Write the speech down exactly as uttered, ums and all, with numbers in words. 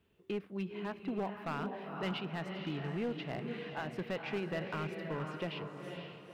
If we have to walk far, then she has to be in a wheelchair. Uh, Sir Fetri then asked for suggestions.